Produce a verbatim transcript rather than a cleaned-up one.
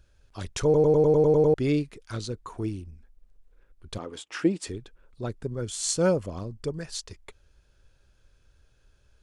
I talked big as a queen, but I was treated like the most servile domestic.